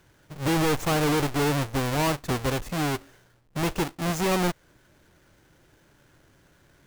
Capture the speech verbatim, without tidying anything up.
we will find a way to get in if we want to, but if you make it easy on them,